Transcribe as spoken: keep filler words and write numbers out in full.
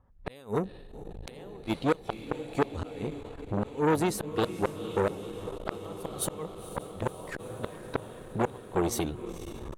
তেওঁ তেওঁ দ্বিতীয় ভাই নৰজি চাকলাক পৰা টাটা সঞ্চৰ অধ্যক্ষ দায়িত্ব গ্ৰহণ কৰিছিল।